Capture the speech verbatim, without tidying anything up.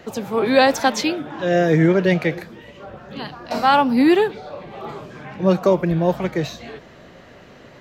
Wat er voor u uit gaat zien? Uh, huren, denk ik. Ja, en waarom huren? Omdat het kopen niet mogelijk is.